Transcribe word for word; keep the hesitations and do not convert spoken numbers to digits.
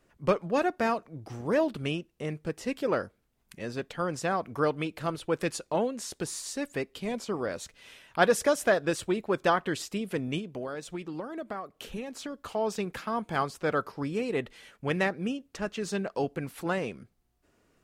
But what about grilled meat in particular? As it turns out, grilled meat comes with its own specific cancer risk. I discussed that this week with Doctor Stephen Niebuhr as we learn about cancer-causing compounds that are created when that meat touches an open flame.